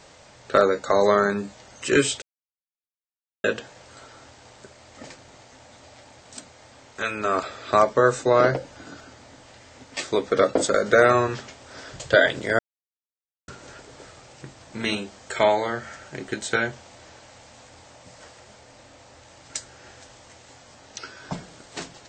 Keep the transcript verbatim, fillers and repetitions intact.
tie the collar in just and the hopper fly, flip it upside down, tighten your mini collar, you could say.